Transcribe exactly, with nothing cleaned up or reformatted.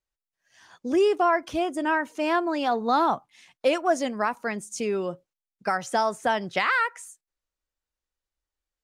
Leave our kids and our family alone. It was in reference to Garcelle's son, Jax.